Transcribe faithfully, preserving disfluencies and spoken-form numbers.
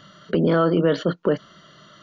desempeñado diversos puestos